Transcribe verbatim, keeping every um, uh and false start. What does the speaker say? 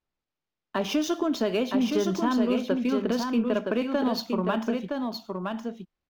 Això s'aconsegueix mitjançant l'ús de filtres que interpreten els formats de fitxers.